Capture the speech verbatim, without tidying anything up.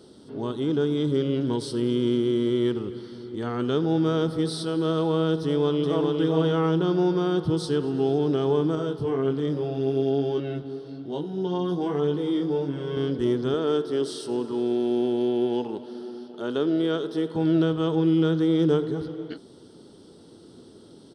وإليه المصير يعلم ما في السماوات والأرض ويعلم ما تسرون وما تعلنون والله عليم بذات الصدور ألم يأتكم نبأ الذين كفروا